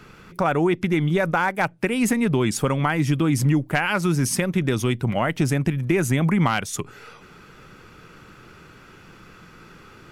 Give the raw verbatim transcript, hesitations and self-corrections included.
Declarou epidemia da agá três ene dois. Foram mais de dois mil casos e cento e dezoito mortes entre dezembro e março.